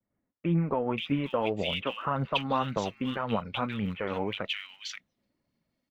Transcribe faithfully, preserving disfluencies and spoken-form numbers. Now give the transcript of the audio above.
邊個會知道黃竹坑深灣道邊間雲吞麵最好食